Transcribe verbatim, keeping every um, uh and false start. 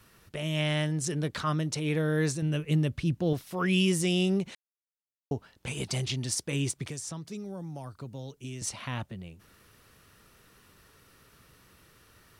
bands and the commentators and the in the people freezing. Pay attention to space because something remarkable is happening.